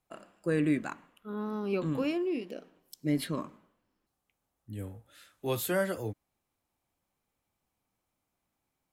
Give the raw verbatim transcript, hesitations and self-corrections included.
呃规律吧。嗯，有规律的。嗯、没错。有，我虽然是偶。